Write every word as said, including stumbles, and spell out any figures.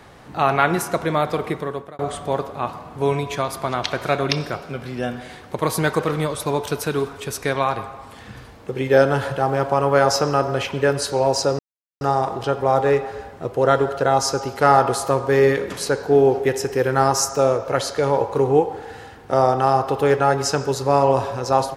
A náměstka primátorky pro dopravu, sport a volný čas pana Petra Dolínka. Dobrý den. Poprosím jako prvního o slovo předsedu české vlády. Dobrý den, dámy a pánové, já jsem na dnešní den svolal jsem na úřad vlády poradu, která se týká dostavby úseku pět set jedenáct Pražského okruhu. Na toto jednání jsem pozval zástupce